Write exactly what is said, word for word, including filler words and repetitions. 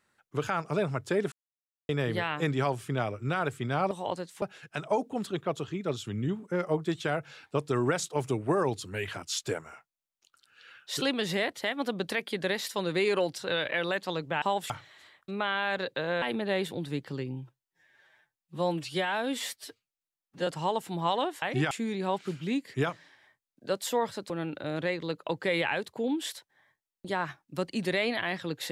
We gaan alleen nog maar telefoon meenemen ja. in die halve finale naar de finale. Nog altijd voor... En ook komt er een categorie, dat is weer nieuw, uh, ook dit jaar, dat de rest of the world mee gaat stemmen. Slimme zet, hè? Want dan betrek je de rest van de wereld uh, er letterlijk bij. Half... Ja. Maar uh, met deze ontwikkeling. Want juist dat half om half, ja. jury, half publiek, ja. dat zorgt voor een, een redelijk oké uitkomst. Ja, wat iedereen eigenlijk zegt.